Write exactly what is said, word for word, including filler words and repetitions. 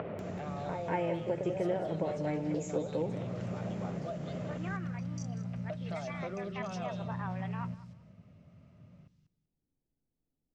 I am particular about my risotto.